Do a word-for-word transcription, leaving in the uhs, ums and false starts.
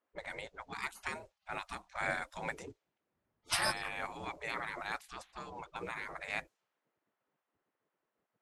جميل. هو اكشن علاقه كوميدي. آه، هو بيعمل عمليات خاصه، ومن ضمن العمليات